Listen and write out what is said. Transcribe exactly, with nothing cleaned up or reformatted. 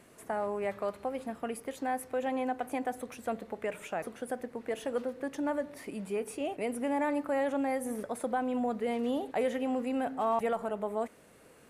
Stał jako odpowiedź na holistyczne spojrzenie na pacjenta z cukrzycą typu pierwszego. Cukrzyca typu pierwszego dotyczy nawet i dzieci, więc generalnie kojarzone jest z osobami młodymi, a jeżeli mówimy o wielochorobowości,